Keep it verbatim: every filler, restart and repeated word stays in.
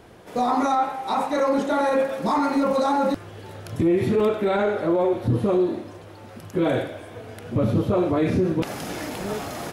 তো আমরা আজকের অনুষ্ঠানের মাননীয় প্রধান অতিথি ট্রেডিশনাল ক্রাইম এবং সোশ্যাল ক্রাইম বা সোশ্যাল ভাইসেস